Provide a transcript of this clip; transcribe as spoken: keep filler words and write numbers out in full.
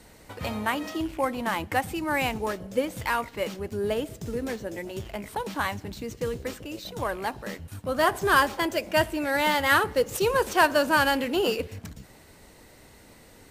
In nineteen forty-nine, Gussie Moran wore this outfit with lace bloomers underneath, and sometimes when she was feeling frisky, she wore leopards. Well, that's not authentic Gussie Moran outfits. You must have those on underneath.